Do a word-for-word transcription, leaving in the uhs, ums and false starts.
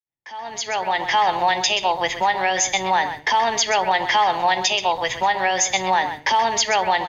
Columns row one column one table with one rows and one. Columns row one column one table with one rows and one. Columns row one